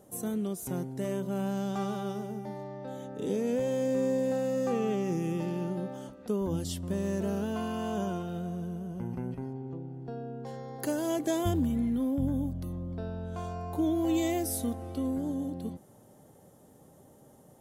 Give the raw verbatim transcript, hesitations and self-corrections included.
Ça nos sa terra eu tô à espera. Cada minuto conheço tudo.